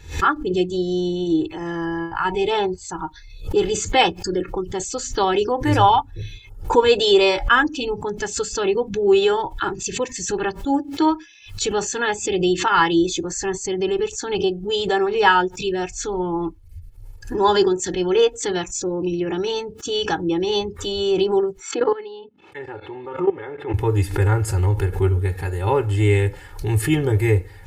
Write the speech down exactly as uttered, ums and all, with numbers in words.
quindi di eh, aderenza e rispetto del contesto storico, però come dire, anche in un contesto storico buio, anzi forse soprattutto, ci possono essere dei fari, ci possono essere delle persone che guidano gli altri verso nuove consapevolezze, verso miglioramenti, cambiamenti, rivoluzioni. Esatto, un barlume e anche un po' di speranza, no, per quello che accade oggi. È un film che